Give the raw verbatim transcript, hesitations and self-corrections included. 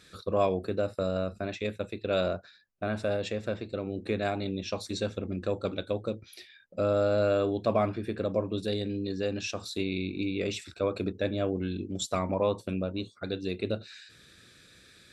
اختراع وكده. ف- فانا شايفها فكره انا فا- شايفها فكره ممكنه، يعني ان الشخص يسافر من كوكب لكوكب. آه وطبعا في فكره برضو زي ان زي ان الشخص ي- يعيش في الكواكب التانية والمستعمرات في المريخ وحاجات زي كده.